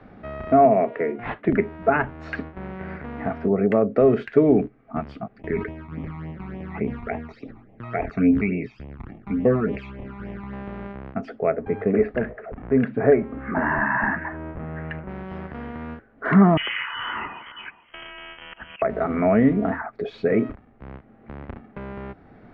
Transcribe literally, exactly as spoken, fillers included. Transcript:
Oh, okay, stupid bats. Have to worry about those too. That's not good. Hey, bats. Bats and bees. Birds. That's quite a big list of things to hate. Man. Quite annoying, I have to say.